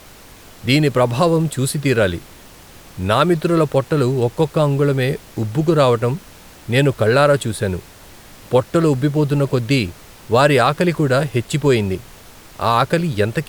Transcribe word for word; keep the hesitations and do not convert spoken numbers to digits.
దీని ప్రభావం చూసితీరాలి. నా మిత్రుల పొట్టలు ఒక్కొక్క అంగుళమే ఉబ్బుకు రావటం నేను కళ్ళారా చూశాను. పొట్టలు ఉబ్బిపోతున్న కొద్దీ వారి ఆకలికూడా హెచ్చిపోయింది. ఆ ఆకలి ఎంతకీ